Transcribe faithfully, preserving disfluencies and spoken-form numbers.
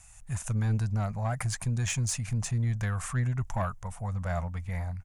If the men did not like his conditions, he continued, they were free to depart before the battle began.